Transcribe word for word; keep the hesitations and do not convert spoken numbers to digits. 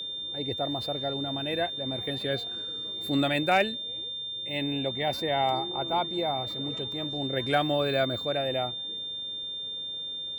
hay que estar más cerca de alguna manera, la emergencia es fundamental. En lo que hace a, a Tapia, hace mucho tiempo un reclamo de la mejora de la